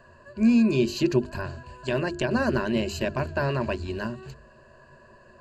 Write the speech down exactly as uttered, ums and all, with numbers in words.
Ni ni si truk ta, yang na kya na na ne she par ta na ba yi na.